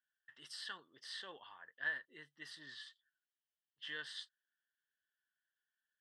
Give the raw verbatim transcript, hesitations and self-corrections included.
It's so it's so odd. Uh, it, this is just